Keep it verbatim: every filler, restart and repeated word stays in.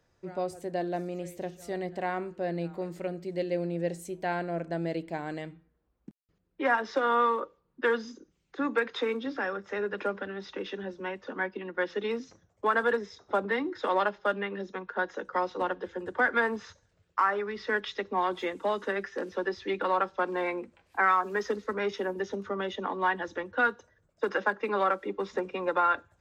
imposte dall'amministrazione Trump nei confronti delle università nordamericane. Yeah, so there's two big changes I would say that the Trump administration has made to American universities. One of it is funding. So a lot of funding has been cut across a lot of different departments. I research technology and politics, and so this week a lot of funding around misinformation and disinformation online has been cut. So it's affecting a lot of people's thinking about